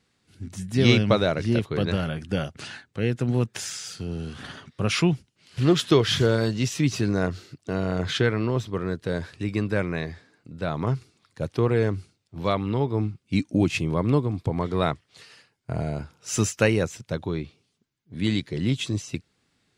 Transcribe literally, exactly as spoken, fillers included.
сделаем ей подарок ей такой, в подарок, да? да. Поэтому вот э, прошу. Ну что ж, действительно, Шерон Осборн — это легендарная дама, которая во многом и очень во многом помогла состояться такой великой личности,